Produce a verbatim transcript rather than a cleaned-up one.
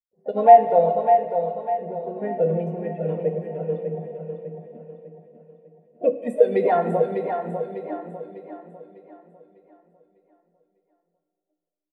In questo momento, momento, momento, momento non mi sembra non perché mi sto svegliando, ti sto invidiando, invidiando, invidiando, invidiando.